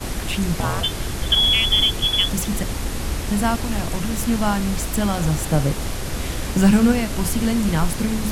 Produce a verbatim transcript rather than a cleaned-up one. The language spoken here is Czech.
Akční plán tisíce. Nezákonné odlesňování zcela zastavit. Zahrnuje posílení nástrojů